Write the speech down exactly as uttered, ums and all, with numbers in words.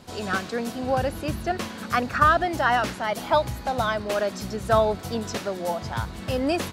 in our drinking water system, and carbon dioxide helps the lime water to dissolve into the water. In this